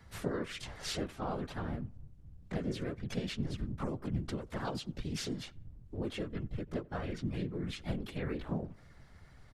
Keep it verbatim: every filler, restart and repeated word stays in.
First, said Father Time, that his reputation has been broken into a thousand pieces, which have been picked up by his neighbors and carried home.